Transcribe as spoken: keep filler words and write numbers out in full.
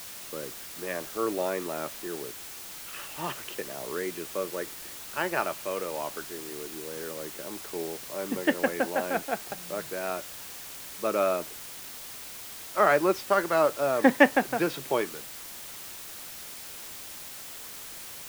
But, man, her line last year was fucking outrageous. I was like, I got a photo opportunity with you later. Like, I'm cool. I'm not going to wait in line. Fuck that. But, uh, all right, let's talk about um, disappointment.